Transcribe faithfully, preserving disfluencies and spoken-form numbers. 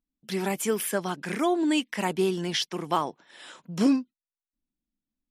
превратился в огромный корабельный штурвал. Бум!